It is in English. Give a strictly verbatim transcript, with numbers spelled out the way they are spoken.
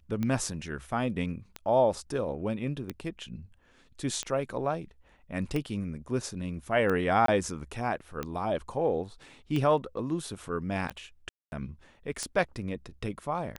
The messenger, finding all still, went into the kitchen to strike a light, and taking the glistening fiery eyes of the cat for live coals, he held a lucifer match to them, expecting it to take fire.